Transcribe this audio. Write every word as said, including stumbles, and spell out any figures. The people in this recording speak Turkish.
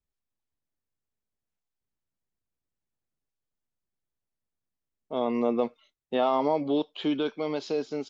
Anladım. Ya ama bu tüy dökme meselesini